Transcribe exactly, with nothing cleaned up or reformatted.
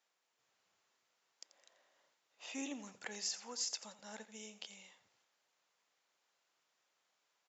фильмы производства норвегии